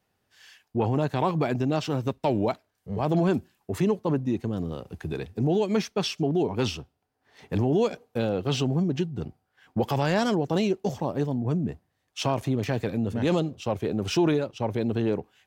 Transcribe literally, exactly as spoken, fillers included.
وهناك رغبة عند الناس أنها تتطوع، وهذا مهم. وفي نقطة بدي كمان أكد عليه، الموضوع مش بس موضوع غزة، الموضوع غزة مهمة جدا، وقضايانا الوطنية الأخرى أيضا مهمة. صار في مشاكل عندنا في اليمن، صار في عندنا في سوريا، صار في عندنا في غيره.